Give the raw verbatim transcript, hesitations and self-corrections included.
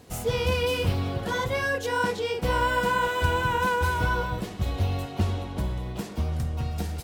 See the new Georgie girl.